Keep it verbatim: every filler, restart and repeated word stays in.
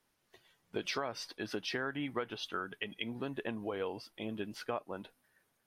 The Trust is a charity registered in England and Wales and in Scotland.